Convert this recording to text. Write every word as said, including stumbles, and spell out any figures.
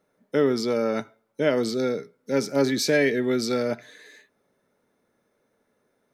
It was, uh, yeah, it was, uh, as as you say, it was. Uh,